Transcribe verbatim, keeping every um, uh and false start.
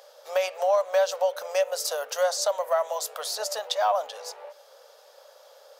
made more measurable commitments to address some of our most persistent challenges.